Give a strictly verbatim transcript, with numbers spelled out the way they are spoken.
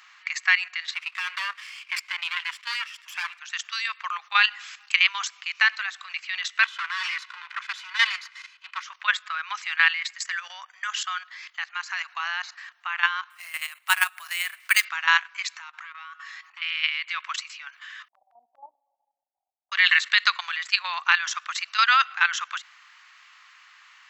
que estar intensificando este nivel de estudios, estos hábitos de estudio, por lo cual creemos que tanto las condiciones personales como profesionales y, por supuesto, emocionales, desde luego, no son las más adecuadas para, eh, para poder preparar esta prueba de, de oposición. Por el respeto, como les digo, a los opositores, a los opositores